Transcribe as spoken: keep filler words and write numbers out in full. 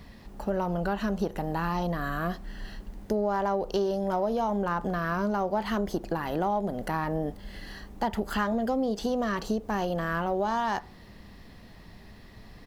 คนเรามันก็ทำผิดกันได้นะตัวเราเองเราก็ยอมรับนะเราก็ทำผิดหลายรอบเหมือนกันแต่ทุกครั้งมันก็มีที่มาที่ไปนะเราว่า